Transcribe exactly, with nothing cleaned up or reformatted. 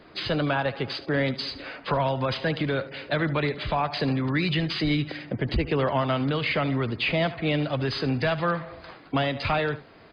cinematic experience for all of us. Thank you to everybody at Fox and New Regency, in particular Arnon Milchan. You were the champion of this endeavor. My entire